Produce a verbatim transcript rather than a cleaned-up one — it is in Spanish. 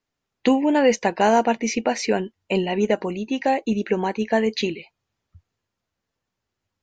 Tuvo una destacada participación en la vida política y diplomática de Chile.